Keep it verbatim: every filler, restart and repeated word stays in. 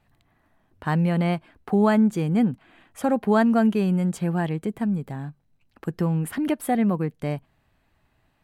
반면에 보완제는 서로 보완관계에 있는 재화를 뜻합니다. 보통 삼겹살을 먹을 때